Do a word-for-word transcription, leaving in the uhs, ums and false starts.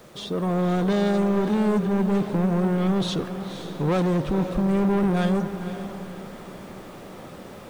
ولا يريد بكم العسر ولتكملوا العدة